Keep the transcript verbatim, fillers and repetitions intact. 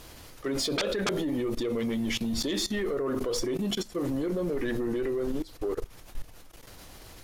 Председатель объявил темой нынешней сессии роль посредничества в мирном урегулировании споров.